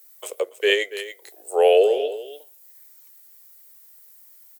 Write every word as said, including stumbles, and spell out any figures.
a big role